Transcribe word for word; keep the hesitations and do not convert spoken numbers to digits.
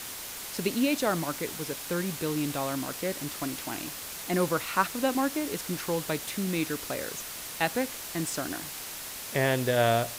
So the E H R market was a thirty billion dollars market in twenty twenty, and over half of that market is controlled by two major players, Epic and Cerner. And uh,